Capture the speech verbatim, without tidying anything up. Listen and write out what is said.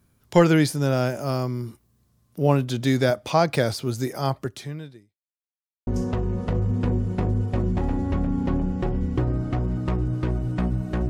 part of the reason that I um, wanted to do that podcast was the opportunity.